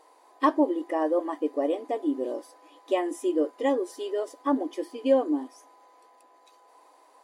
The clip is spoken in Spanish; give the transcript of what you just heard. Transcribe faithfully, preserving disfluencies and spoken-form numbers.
Ha publicado más de cuarenta libros, que han sido traducidos a muchos idiomas.